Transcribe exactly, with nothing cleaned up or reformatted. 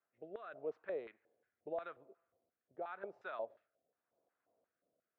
blood was paid, blood of God himself,